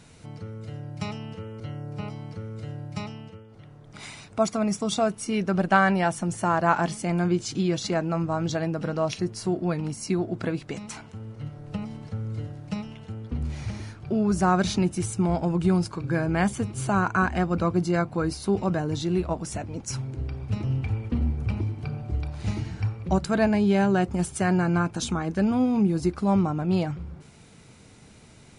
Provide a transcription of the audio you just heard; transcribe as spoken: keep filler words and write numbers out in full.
Poštovani slušalci, dobar dan, ja sam Sara Arsenović i još jednom vam želim dobrodošlicu u emisiju U prvih pet. U završnici smo ovog junskog meseca, a evo događaja koji su obeležili ovu sedmicu. Otvorena je letnja scena na Tašmajdanu mjuziklom Mamma Mia.